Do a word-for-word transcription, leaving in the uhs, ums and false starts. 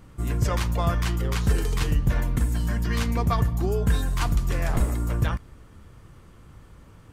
It's somebody else's day. You dream about going up there, but not